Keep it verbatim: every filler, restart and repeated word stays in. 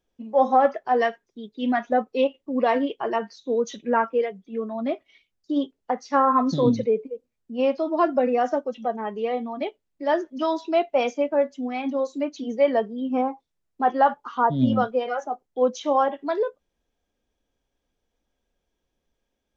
बहुत अलग थी कि मतलब एक पूरा ही अलग सोच ला के रख दी उन्होंने कि अच्छा हम सोच हम्म। रहे थे, ये तो बहुत बढ़िया सा कुछ बना दिया इन्होंने। प्लस जो उसमें पैसे खर्च हुए हैं, जो उसमें चीजें लगी हैं, मतलब हाथी हम्म। वगैरह सब कुछ, और मतलब